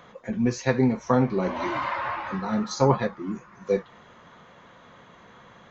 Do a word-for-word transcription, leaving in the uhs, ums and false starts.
and miss having a friend like you, and I'm so happy that